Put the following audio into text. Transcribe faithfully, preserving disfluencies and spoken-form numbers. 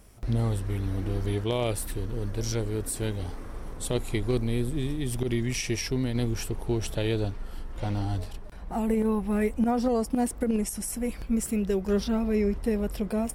Neozbiljno od ove vlasti, od, od države, od svega. Svake godine iz, izgori više šume nego što košta jedan kanader. Ali ovaj, nažalost nespremni su svi. Mislim da ugrožavaju i te vatrogasce.